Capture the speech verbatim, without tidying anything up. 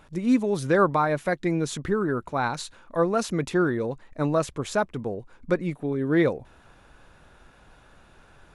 The evils thereby affecting the superior class are less material and less perceptible, but equally real.